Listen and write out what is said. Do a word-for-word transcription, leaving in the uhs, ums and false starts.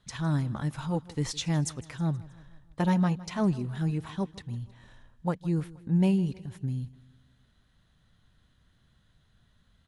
time I've hoped this chance would come, that I might tell you how you've helped me, what you've made of me.